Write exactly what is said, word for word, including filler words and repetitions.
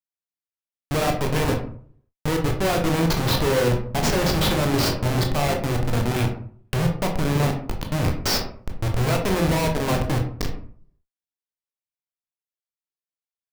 what I prevented. But before I get into the story, I said some shit on this on this podcast the other week. I'm fucking not kids. There's nothing involved in my kids.